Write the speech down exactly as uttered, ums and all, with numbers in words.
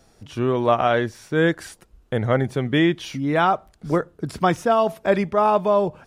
July sixth in Huntington Beach. Yep. We're, it's myself, Eddie Bravo,